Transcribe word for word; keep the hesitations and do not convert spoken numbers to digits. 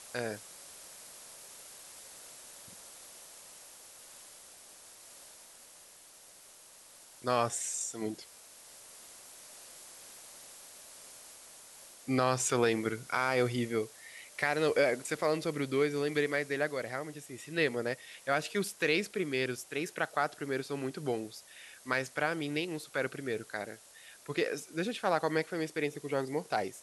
É. Nossa, muito. Nossa, eu lembro. Ai, horrível. Cara, não, é, você falando sobre o dois, eu lembrei mais dele agora. Realmente, assim, cinema, né? Eu acho que os três primeiros, três pra quatro primeiros são muito bons. Mas pra mim, nenhum supera o primeiro, cara. Porque, deixa eu te falar como é que foi a minha experiência com Jogos Mortais.